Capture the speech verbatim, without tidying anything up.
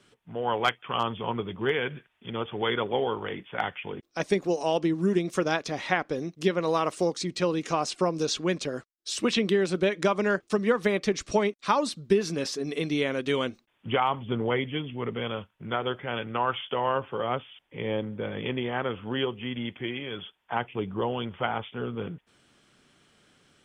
more electrons onto the grid, you know, it's a way to lower rates, actually. I think we'll all be rooting for that to happen, given a lot of folks' utility costs from this winter. Switching gears a bit, Governor, from your vantage point, how's business in Indiana doing? Jobs and wages would have been a, another kind of North Star for us. And uh, Indiana's real G D P is actually growing faster than